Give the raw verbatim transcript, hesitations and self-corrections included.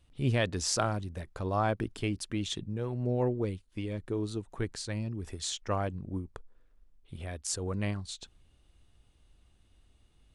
He had decided that Calliope Catesby should no more wake the echoes of quicksand with his strident whoop. He had so announced.